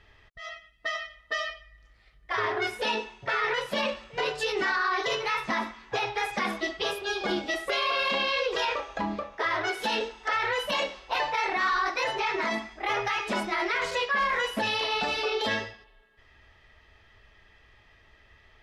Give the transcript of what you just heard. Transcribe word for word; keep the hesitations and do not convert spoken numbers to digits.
Карусель, карусель, начинает рассказ. Это сказки, песни и веселье. Карусель, карусель, это радость для нас. Прокатись на нашей карусели.